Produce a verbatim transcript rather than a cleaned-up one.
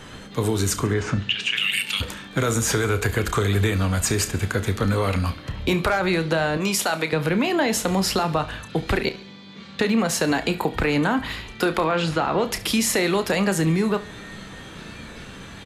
pa vozi s kolesom čez celo leto. Razen seveda takrat, ko je ledeno na cesti, takrat je pa nevarno. In pravijo, da ni slabega vremena, je samo slaba opre... Čarima se na Ekoprena, to je pa vaš zavod, ki se je lotil enega zanimivega